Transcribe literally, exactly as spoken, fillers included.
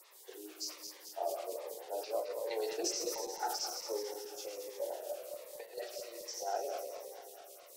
Uh, anyway, this is the task for change that.